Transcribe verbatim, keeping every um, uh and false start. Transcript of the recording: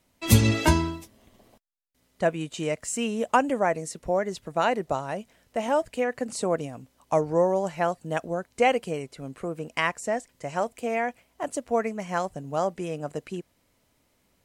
W G X C underwriting support is provided by the Healthcare Consortium, a rural health network dedicated to improving access to health care and supporting the health and well-being of the people.